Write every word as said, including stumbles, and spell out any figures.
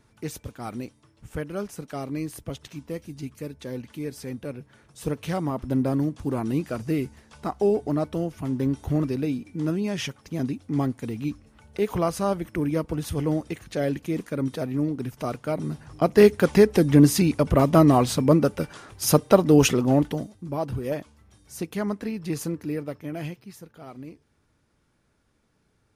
ਇਸ ਪ੍ਰਕਾਰ ਨੇ। ਫੈਡਰਲ ਸਰਕਾਰ ਨੇ ਸਪਸ਼ਟ ਕੀਤਾ ਕਿ ਜੇਕਰ ਚਾਈਲਡ ਕੇਅਰ ਸੈਂਟਰ ਸੁਰੱਖਿਆ ਮਾਪਦੰਡਾਂ ਨੂੰ ਪੂਰਾ ਨਹੀਂ ਕਰਦੇ ਤਾਂ ਉਹ ਉਹਨਾਂ ਤੋਂ ਫੰਡਿੰਗ ਖੋਹਣ ਦੇ ਲਈ ਨਵੀਆਂ ਸ਼ਕਤੀਆਂ ਦੀ ਮੰਗ ਕਰੇਗੀ। ਇਹ ਖੁਲਾਸਾ ਵਿਕਟੋਰੀਆ ਪੁਲਿਸ ਵੱਲੋਂ ਇੱਕ ਚਾਈਲਡ ਕੇਅਰ ਕਰਮਚਾਰੀ ਨੂੰ ਗ੍ਰਿਫਤਾਰ ਕਰਨ ਅਤੇ ਕਥਿਤ ਜਿਣਸੀ ਅਪਰਾਧਾਂ ਨਾਲ ਸੰਬੰਧਿਤ ਸੱਤਰ ਦੋਸ਼ ਲਗਾਉਣ ਤੋਂ ਬਾਅਦ ਹੋਇਆ ਹੈ। ਸਿੱਖਿਆ ਮੰਤਰੀ ਜੇਸਨ ਕਲੇਅਰ ਦਾ ਕਹਿਣਾ ਹੈ ਕਿ ਸਰਕਾਰ ਨੇ